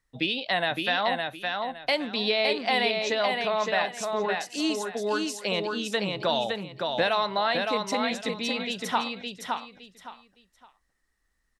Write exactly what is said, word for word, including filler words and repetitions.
B, N F L, N F L, N B A, N H L, combat sports, esports, and even golf. BetOnline continues to be the top.